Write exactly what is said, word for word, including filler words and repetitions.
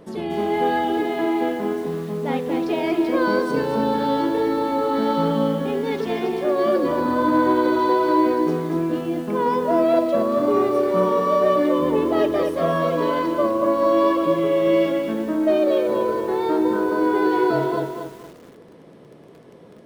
Like a gentle snow in the gentle night, His covered doors open like the silent morning, filling all the world.